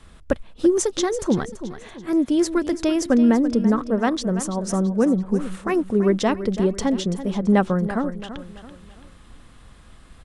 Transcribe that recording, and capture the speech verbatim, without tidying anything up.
But he was a gentleman, and these were the days when men did not revenge themselves on women who frankly rejected the attentions they had never encouraged.